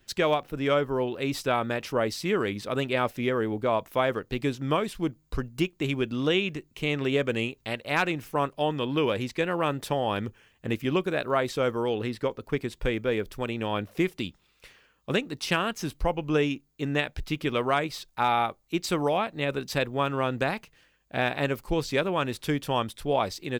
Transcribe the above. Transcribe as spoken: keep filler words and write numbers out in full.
go up for the overall E-Star Match Race Series, I think Alfieri will go up favourite because most would predict that he would lead Canley Ebony and out in front on the lure. He's going to run time, and if you look at that race overall, he's got the quickest P B of twenty-nine fifty. I think the chances probably in that particular race are It's A Right now that it's had one run back. Uh, and, of course, the other one is two times twice in a